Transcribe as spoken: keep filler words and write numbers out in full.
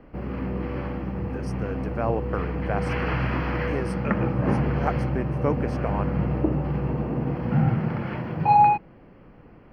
this the developer investor is uh, perhaps been focused on